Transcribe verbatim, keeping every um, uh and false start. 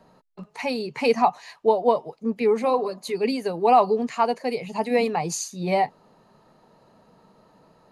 配配套。我我我，你比如说，我举个例子，我老公他的特点是他就愿意买鞋。